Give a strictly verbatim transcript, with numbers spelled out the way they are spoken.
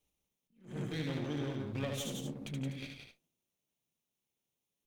Reveal a real blessing to me.